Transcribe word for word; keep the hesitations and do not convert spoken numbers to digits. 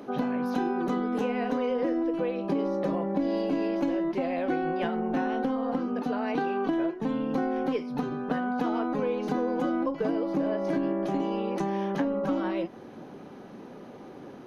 Flies through the air with the greatest of ease, the daring young man on the flying trapeze. His movements are graceful, for girls does he please, and my